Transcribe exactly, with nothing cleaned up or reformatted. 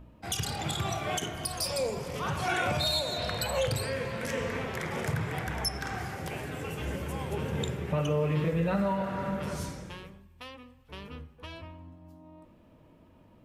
Fallo Olimpia Milano.